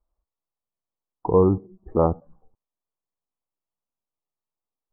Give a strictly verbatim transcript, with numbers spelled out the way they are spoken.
Goldplatz